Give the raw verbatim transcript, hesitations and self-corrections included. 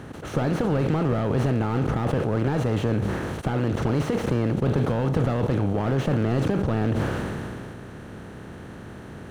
Friends of Lake Monroe is a non-profit organization founded in twenty sixteen with the goal of developing a watershed management plan